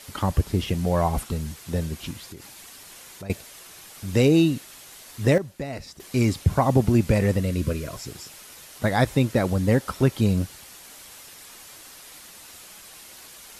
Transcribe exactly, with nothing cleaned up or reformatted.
competition more often than the Chiefs do. Like, they, their best is probably better than anybody else's. Like, I think that when they're clicking,